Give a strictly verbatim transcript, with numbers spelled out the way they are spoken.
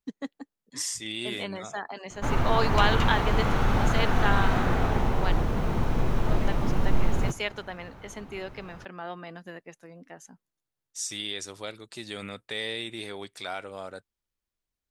En Sí, en no. esa en esa si o igual alguien de tu misma cerca, o bueno, otra cosita que sí es cierto, también he sentido que me he enfermado menos desde que estoy en casa. Sí, eso fue algo que yo noté y dije, uy, claro, ahora